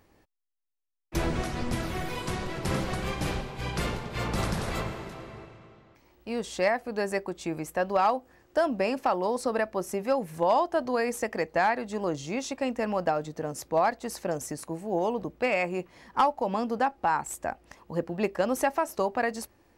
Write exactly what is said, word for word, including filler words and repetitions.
E o chefe do Executivo Estadual também falou sobre a possível volta do ex-secretário de Logística Intermodal de Transportes, Francisco Vuolo, do P R, ao comando da pasta. O republicano se afastou para disputar